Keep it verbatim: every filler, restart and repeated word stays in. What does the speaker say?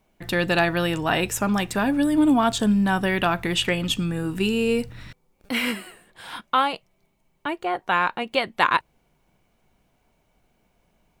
character that I really like. So I'm like, do I really want to watch another Doctor Strange movie? I I get that. I get that.